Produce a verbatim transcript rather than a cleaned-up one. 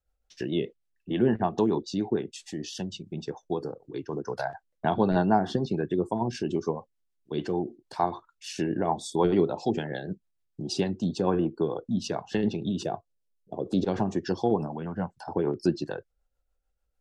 职业，理论上都有机会去申请并且获得维州的州待。然后呢，那申请的这个方式就是说，维州它是让所有的候选人，你先递交一个意向，申请意向，然后递交上去之后呢，维州政府它会有自己的